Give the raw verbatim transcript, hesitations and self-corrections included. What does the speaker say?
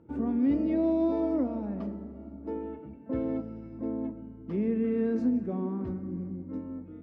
from in your eye. It isn't gone.